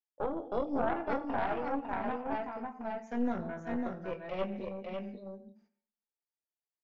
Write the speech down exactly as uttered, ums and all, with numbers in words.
Ou, ou vai voltar e voltar na próxima semana, né? Porque é, é